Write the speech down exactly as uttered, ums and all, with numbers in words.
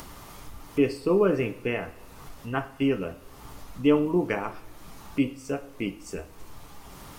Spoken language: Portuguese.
Pessoas em pé na fila de um lugar Pizza Pizza.